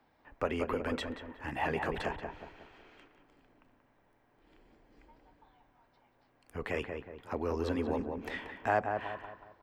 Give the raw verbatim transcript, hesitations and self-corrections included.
Buddy equipment and helicopter. Okay, I will, there's only one. Uh,